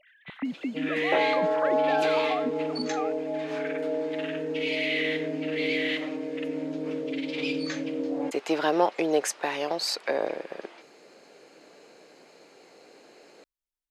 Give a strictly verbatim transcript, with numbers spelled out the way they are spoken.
C'était vraiment une expérience euh,